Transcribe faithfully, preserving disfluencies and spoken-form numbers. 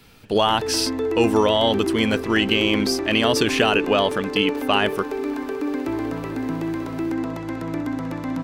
Blocks overall between the three games, and he also shot it well from deep, five for